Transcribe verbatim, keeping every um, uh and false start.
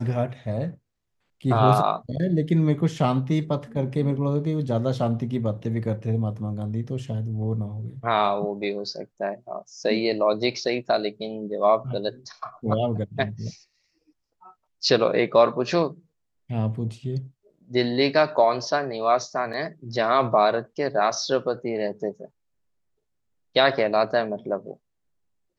घाट है कि हो हाँ। सकता है, लेकिन मेरे को शांति पथ करके मेरे को लगा कि वो ज्यादा शांति की बातें भी करते थे महात्मा गांधी, तो शायद वो ना हो गए। हाँ वो भी हो सकता है, हाँ सही है, लॉजिक सही था लेकिन जवाब हाँ, गलत जवाब कर था। दिया। चलो एक और पूछो। हाँ पूछिए। दिल्ली का कौन सा निवास स्थान है जहाँ भारत के राष्ट्रपति रहते थे? क्या कहलाता है मतलब वो?